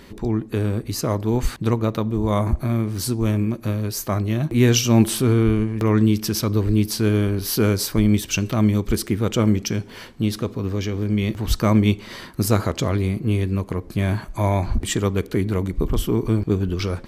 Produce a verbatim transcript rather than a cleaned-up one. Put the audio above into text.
Pól i sadów. Droga ta była w złym stanie. Jeżdżąc rolnicy, sadownicy ze swoimi sprzętami, opryskiwaczami czy niskopodwoziowymi wózkami zahaczali niejednokrotnie o środek tej drogi. Po prostu były duże